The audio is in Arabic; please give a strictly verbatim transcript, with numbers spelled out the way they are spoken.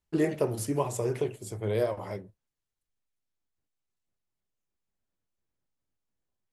لي انت مصيبه حصلت لك في سفريه او حاجه.